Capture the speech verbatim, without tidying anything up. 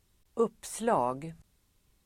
uppslag